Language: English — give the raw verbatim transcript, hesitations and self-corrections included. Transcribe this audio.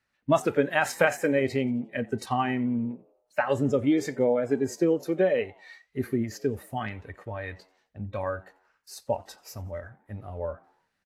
must have been as fascinating at the time, thousands of years ago, as it is still today, if we still find a quiet and dark spot somewhere in our